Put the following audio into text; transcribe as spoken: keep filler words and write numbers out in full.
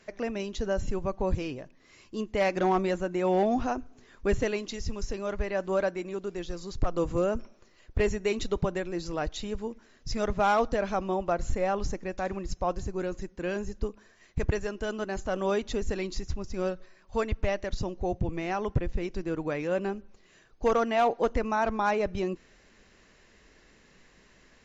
Clemente da Silva Correia. Integram a mesa de honra o excelentíssimo senhor vereador Adenildo de Jesus Padovan, presidente do Poder Legislativo, senhor Walter Ramão Barcelos, secretário municipal de Segurança e Trânsito, representando nesta noite o excelentíssimo senhor Rony Peterson Coupo Melo, prefeito de Uruguaiana, coronel Otemar Maia Bianchi,